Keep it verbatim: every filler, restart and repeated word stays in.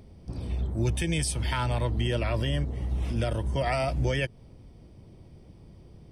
وتني سبحان ربي العظيم للركوع بويك